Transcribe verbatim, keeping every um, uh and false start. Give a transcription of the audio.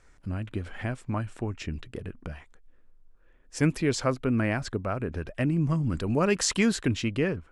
and I'd give half my fortune to get it back. Cynthia's husband may ask about it at any moment, and what excuse can she give?